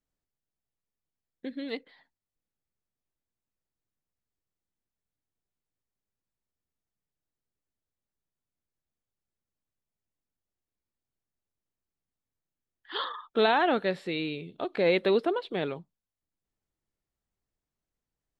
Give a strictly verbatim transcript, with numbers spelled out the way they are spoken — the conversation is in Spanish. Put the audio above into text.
Ujú. Claro que sí. Ok, ¿te gusta Marshmello?